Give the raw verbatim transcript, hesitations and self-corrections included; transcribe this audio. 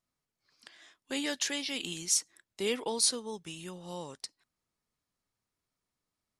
Where your treasure is, there also will be your heart.